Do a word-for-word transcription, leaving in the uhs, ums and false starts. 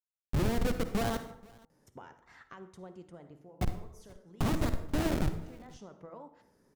Spot ang twenty twenty-four Mozart League International Pro